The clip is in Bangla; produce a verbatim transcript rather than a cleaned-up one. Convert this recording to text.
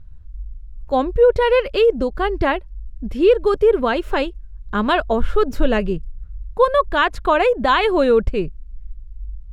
কম্পিউটারের এই দোকানটার ধীর গতির ওয়াইফাই আমার অসহ্য লাগে। কোনও কাজ করাই দায় হয়ে ওঠে।